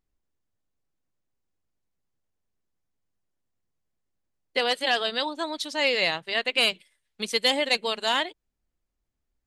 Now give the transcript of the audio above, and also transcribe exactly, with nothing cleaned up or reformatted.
Te voy a decir algo, a mí me gusta mucho esa idea. Fíjate que me hiciste recordar